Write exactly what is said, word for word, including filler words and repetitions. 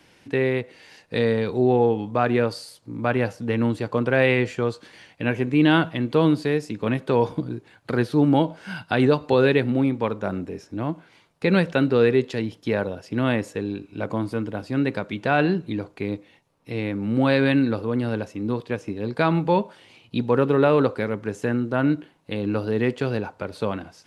Eh, hubo varios, varias denuncias contra ellos. En Argentina, entonces, y con esto resumo, hay dos poderes muy importantes, ¿no? Que no es tanto derecha e izquierda, sino es el, la concentración de capital y los que eh, mueven los dueños de las industrias y del campo, y por otro lado los que representan eh, los derechos de las personas.